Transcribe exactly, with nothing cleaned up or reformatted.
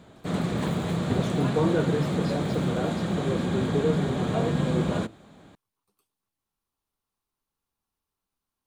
Es compon de tres traçats separats per les fronteres del metall resultant.